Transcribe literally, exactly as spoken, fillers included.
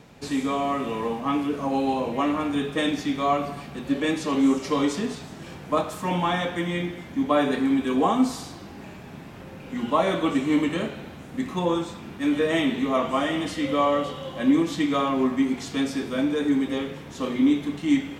Cigars or one hundred or one hundred ten cigars, it depends on your choices. But from my opinion, you buy the humidor once, you buy a good humidor, because in the end you are buying cigars and your cigar will be expensive than the humidor, so you need to keep